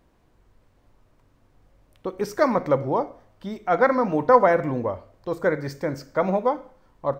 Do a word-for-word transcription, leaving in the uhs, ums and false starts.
तो इसका मतलब हुआ कि अगर मैं मोटा वायर लूंगा तो उसका रेजिस्टेंस कम होगा और